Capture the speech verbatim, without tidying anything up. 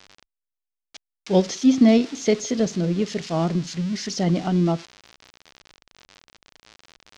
Walt Disney setzte das neue Verfahren früh für seine Animationsfilme ein.